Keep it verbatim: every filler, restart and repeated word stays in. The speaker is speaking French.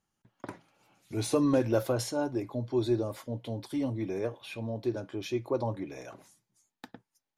Le sommet de la façade est composé d'un fronton triangulaire surmonté d'un clocher quadrangulaire.